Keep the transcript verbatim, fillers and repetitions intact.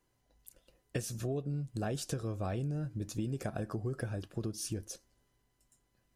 Es wurden leichtere Weine mit weniger Alkoholgehalt produziert.